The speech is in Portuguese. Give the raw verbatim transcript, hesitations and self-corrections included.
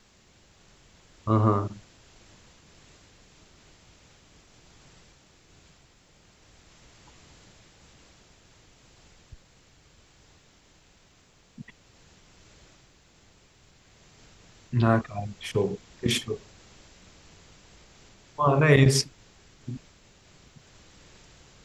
Aham. Ah, cara, show. Fechou. Mano, é isso.